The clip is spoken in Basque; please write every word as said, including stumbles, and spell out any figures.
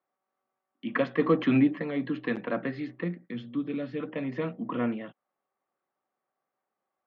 Ikasteko txunditzen gaituzten trapezistek ez dutela zertan izan ukrainar.